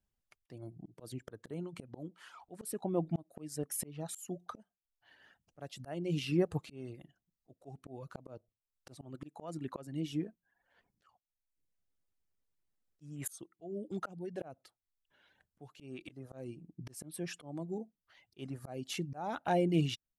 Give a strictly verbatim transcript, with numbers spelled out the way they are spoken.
tem um pozinho de pré-treino que é bom, ou você come alguma coisa que seja açúcar para te dar energia, porque o corpo acaba transformando glicose, glicose em energia. Isso, ou um carboidrato, porque ele vai descer no seu estômago, ele vai te dar a energia